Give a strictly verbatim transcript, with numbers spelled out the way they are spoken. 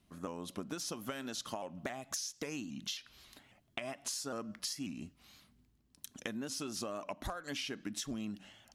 of those, but this event is called Backstage at Sub T. And this is a, a partnership between